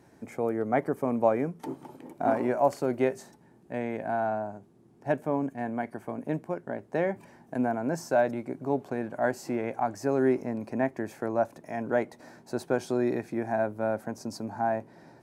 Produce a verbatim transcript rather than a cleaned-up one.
Control your microphone volume. Uh, you also get a uh, headphone and microphone input right there. And then on this side, you get gold-plated R C A auxiliary in connectors for left and right. So especially if you have, uh, for instance, some high